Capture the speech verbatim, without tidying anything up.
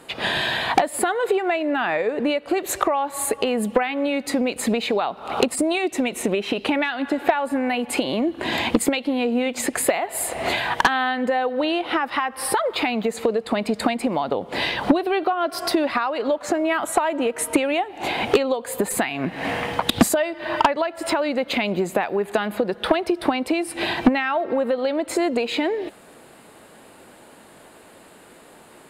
As some of you may know, the Eclipse Cross is brand new to Mitsubishi. Well, it's new to Mitsubishi. It came out in two thousand eighteen. It's making a huge success, and uh, we have had some changes for the twenty twenty model. With regards to how it looks on the outside, the exterior, it looks the same. So I'd like to tell you the changes that we've done for the twenty twenties now with a limited edition.